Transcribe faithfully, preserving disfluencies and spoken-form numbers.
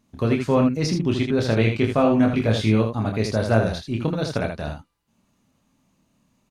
En codi font és impossible saber què fa una aplicació amb aquestes dades i com les tracta.